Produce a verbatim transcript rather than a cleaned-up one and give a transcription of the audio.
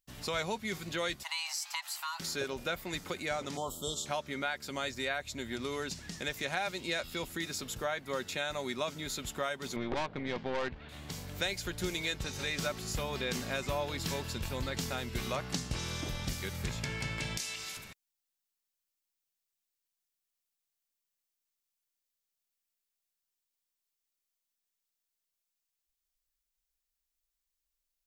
So I hope you've enjoyed today's tips, folks. It'll definitely put you on to more fish, help you maximize the action of your lures. And if you haven't yet, feel free to subscribe to our channel. We love new subscribers and we welcome you aboard. Thanks for tuning in to today's episode, and as always, folks, until next time, good luck and good fishing.